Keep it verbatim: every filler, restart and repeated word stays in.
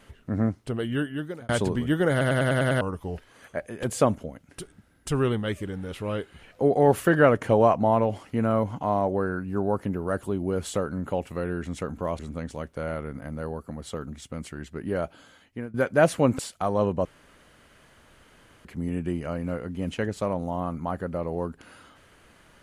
Mm-hmm. To make you're you're going to have to be you're going to have an article at, at some point to, to really make it in this, right? Or, or figure out a co-op model, you know, uh, where you're working directly with certain cultivators and certain processors and things like that, and, and they're working with certain dispensaries. But yeah, you know, that that's one I love about the community. Uh, you know, again, check us out online, mica dot org.